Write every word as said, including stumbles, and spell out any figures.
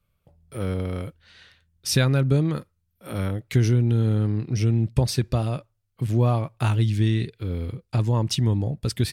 Euh, c'est un album euh, que je ne, je ne pensais pas voir arriver euh, avant un petit moment, parce que